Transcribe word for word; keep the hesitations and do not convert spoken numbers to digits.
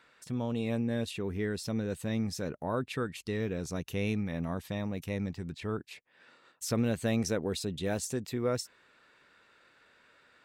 testimony in this. You'll hear some of the things that our church did as I came and our family came into the church. Some of the things that were suggested to us.